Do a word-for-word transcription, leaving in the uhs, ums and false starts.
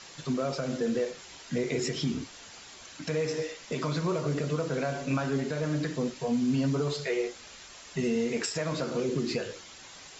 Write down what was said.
acostumbrados a entender eh, ese giro. Tres, el Consejo de la Judicatura Federal, mayoritariamente con, con miembros eh, eh, externos al Poder Judicial.